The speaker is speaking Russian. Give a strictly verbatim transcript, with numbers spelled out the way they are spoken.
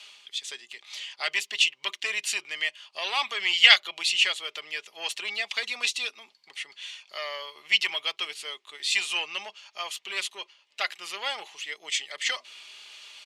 все садики, обеспечить бактерицидными лампами. Якобы сейчас в этом нет острой необходимости. Ну, в общем, э, видимо, готовится к сезонному э, всплеску так называемых, уж я очень общо...